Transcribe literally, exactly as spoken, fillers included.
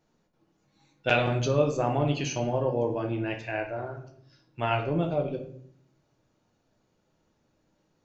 در آنجا زمانی که شما را قربانی نکردند، مردم قبیله